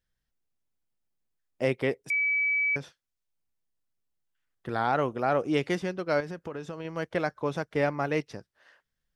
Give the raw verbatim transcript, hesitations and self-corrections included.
Es que, es- claro, claro. Y es que siento que a veces por eso mismo es que las cosas quedan mal hechas.